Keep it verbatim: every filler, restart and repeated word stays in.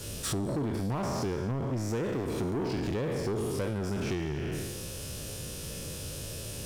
что уходит в массы, но из-за этого все больше теряет свое социальное значение.